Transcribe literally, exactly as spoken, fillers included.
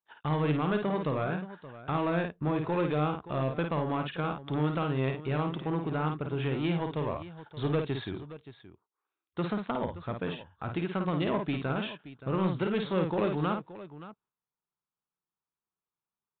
A hovorí, máme to hotové, ale môj kolega uh, Pepa Omáčka tu momentálne je, ja vám tú ponuku dám, pretože je hotová. Zoberte si ju. To sa stalo, chápeš? A ty, keď sa to neopýtaš, rovno zdrbeš svojho kolegu na